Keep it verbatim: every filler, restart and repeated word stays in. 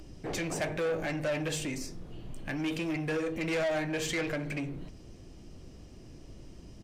manufacturing sector and the industries and making India, India an industrial country.